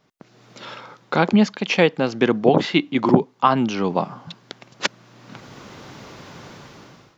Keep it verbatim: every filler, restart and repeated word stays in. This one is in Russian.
как мне скачать на сбербоксе игру анджела